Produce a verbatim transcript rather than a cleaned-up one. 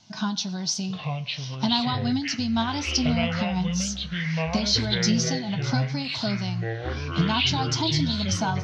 controversy. controversy. And I want women to be modest in and their I appearance. They should wear decent and appropriate clothing and not draw attention to themselves